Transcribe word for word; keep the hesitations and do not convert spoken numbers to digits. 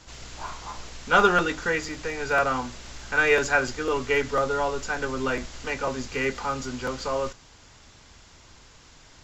Another really crazy thing is that um, I know he always had his good little gay brother all the time that would like make all these gay puns and jokes all the time.